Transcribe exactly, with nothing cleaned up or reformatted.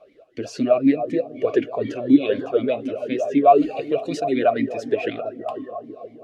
Personalmente, poter contribuire all'inquadramento del festival è qualcosa di veramente speciale.